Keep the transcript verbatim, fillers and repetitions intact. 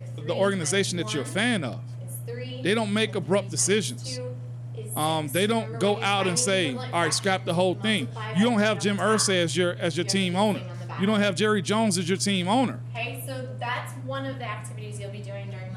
the organization that you're a fan of. They don't make abrupt decisions. Um, they don't go out and say, all right, scrap the whole thing. You don't have Jim Irsay as your as your team owner. You don't have Jerry Jones as your team owner. Okay, so that's one of the activities you'll be doing during